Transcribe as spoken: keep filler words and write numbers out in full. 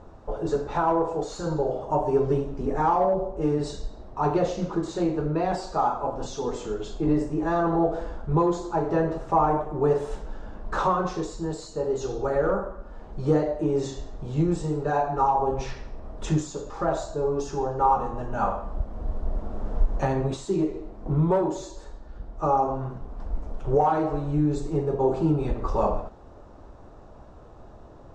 is a powerful symbol of the elite. The owl is, I guess you could say, the mascot of the sorcerers. It is the animal most identified with consciousness that is aware, yet is using that knowledge to suppress those who are not in the know. And we see it most um, widely used in the Bohemian Club.